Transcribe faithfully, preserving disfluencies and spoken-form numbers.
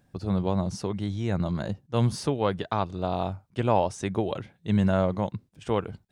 på tunnelbanan såg igenom mig. De såg alla glas igår i mina ögon. Förstår du?